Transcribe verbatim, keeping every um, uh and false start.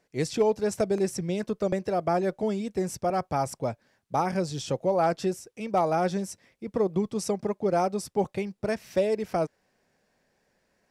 Este outro estabelecimento também trabalha com itens para a Páscoa. Barras de chocolates, embalagens e produtos são procurados por quem prefere fazer